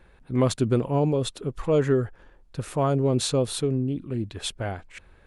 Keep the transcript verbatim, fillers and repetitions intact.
It must have been almost a pleasure to find oneself so neatly dispatched.